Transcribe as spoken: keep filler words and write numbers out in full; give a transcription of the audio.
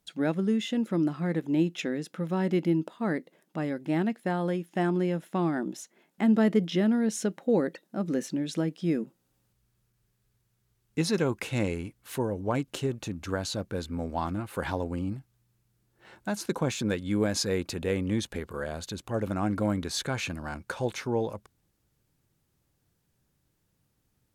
Revolution from the Heart of Nature is provided in part by Organic Valley Family of Farms and by the generous support of listeners like you. Is it okay for a white kid to dress up as Moana for Halloween? That's the question that U S A Today newspaper asked as part of an ongoing discussion around cultural appropriation.